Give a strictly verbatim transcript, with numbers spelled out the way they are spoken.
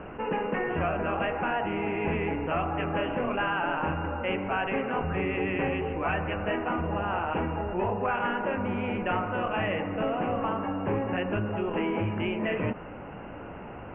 Je n'aurais pas dû sortir ce jour-là, et pas dû non plus choisir cet endroit pour boire un demi dans ce restaurant où cette souris dînait juste.